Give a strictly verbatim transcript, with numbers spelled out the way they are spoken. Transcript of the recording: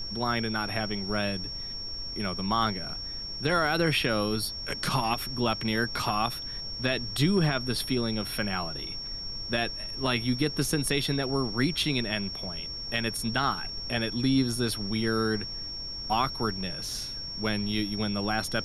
blind and not having read, you know, the manga. There are other shows, cough, Gleipnir, cough, that do have this feeling of finality. That, like, you get the sensation that we're reaching an end point, and it's not. And it leaves this weird awkwardness when you when the last episode